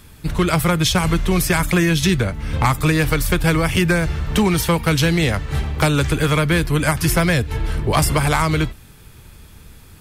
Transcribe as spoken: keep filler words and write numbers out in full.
كل أفراد الشعب التونسي عقلية جديدة، عقلية فلسفتها الوحيدة تونس فوق الجميع. قلت الإضرابات والاعتصامات وأصبح العامل